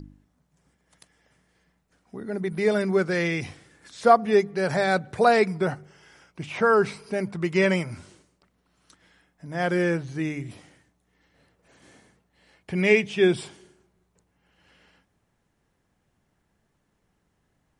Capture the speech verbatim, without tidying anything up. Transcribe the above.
We're going to be dealing with a subject that had plagued the, the church since the beginning. And that is the tenacious